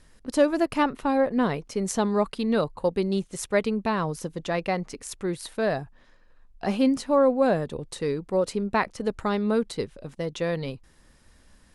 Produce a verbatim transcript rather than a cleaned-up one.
But over the campfire at night, in some rocky nook or beneath the spreading boughs of a gigantic spruce fir, a hint or a word or two brought him back to the prime motive of their journey.